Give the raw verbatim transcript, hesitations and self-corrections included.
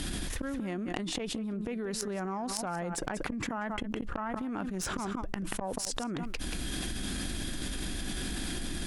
through him, and shaking him vigorously on all sides, I contrived to deprive him of his hump and false stomach.